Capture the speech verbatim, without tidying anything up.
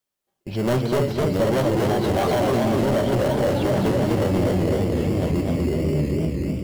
Je m'inquiète de savoir que la